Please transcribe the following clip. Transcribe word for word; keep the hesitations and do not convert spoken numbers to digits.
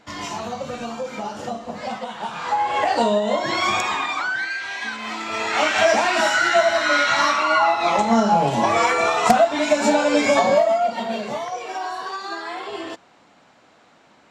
Hello? Guys! Ako nga. Sana binigyan sila ng mikropo.